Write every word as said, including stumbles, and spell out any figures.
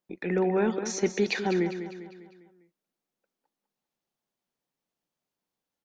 Lower Sepik Ramu.